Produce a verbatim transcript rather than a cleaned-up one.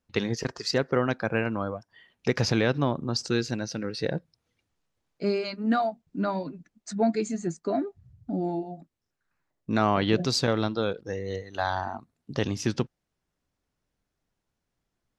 Inteligencia artificial, pero una carrera nueva. ¿De casualidad no, no estudias en esa universidad? Eh, no, no, supongo que dices SCOM o, No, yo te o- estoy hablando de, de la, del Instituto